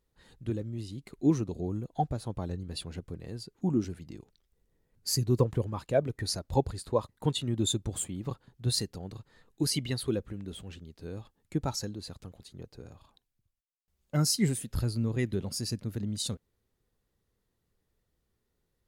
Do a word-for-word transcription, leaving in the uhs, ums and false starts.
de la musique au jeu de rôle en passant par l'animation japonaise ou le jeu vidéo. C'est d'autant plus remarquable que sa propre histoire continue de se poursuivre, de s'étendre, aussi bien sous la plume de son géniteur que par celle de certains continuateurs. Ainsi, je suis très honoré de lancer cette nouvelle émission